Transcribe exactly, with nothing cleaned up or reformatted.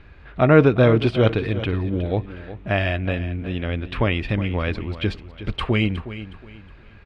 I know that they were just about to enter a war, and then, you know, in the twenties, Hemingway's, it was just between